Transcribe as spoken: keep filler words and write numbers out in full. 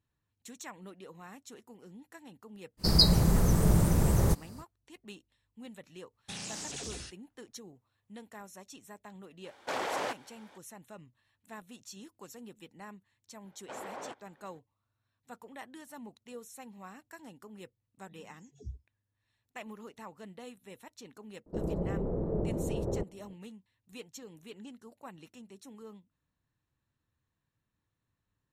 chú trọng nội địa hóa chuỗi cung ứng các ngành công nghiệp, máy móc, thiết bị, nguyên vật liệu và tăng cường tính tự chủ, nâng cao giá trị gia tăng nội địa, sức cạnh tranh của sản phẩm và vị trí của doanh nghiệp Việt Nam trong chuỗi giá trị toàn cầu, và cũng đã đưa ra mục tiêu xanh hóa các ngành công nghiệp vào đề án. Tại một hội thảo gần đây về phát triển công nghiệp ở Việt Nam, tiến sĩ Trần Thị Hồng Minh, Viện trưởng Viện Nghiên cứu Quản lý Kinh tế Trung ương